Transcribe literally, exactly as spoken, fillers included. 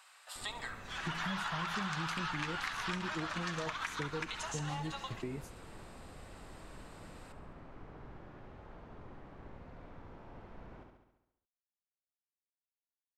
Finger. It has also in recent years seen the opening of several journalist-based